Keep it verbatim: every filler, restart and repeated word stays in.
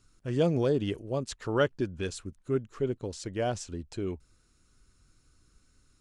A young lady at once corrected this with good critical sagacity, too.